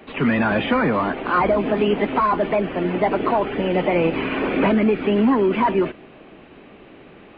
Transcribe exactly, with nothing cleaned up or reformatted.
Tremaine, I assure you, I... I don't believe that Father Benson has ever caught me in a very reminiscing mood, have you?